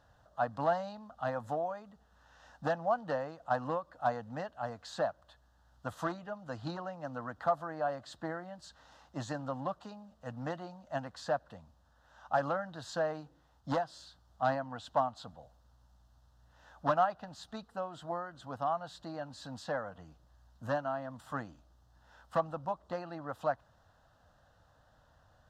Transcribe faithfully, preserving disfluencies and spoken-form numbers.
I blame, I avoid. Then one day I look, I admit, I accept. The freedom, the healing, and the recovery I experience is in the looking, admitting, and accepting. I learn to say, yes, I am responsible. When I can speak those words with honesty and sincerity, then I am free. From the book Daily Reflections.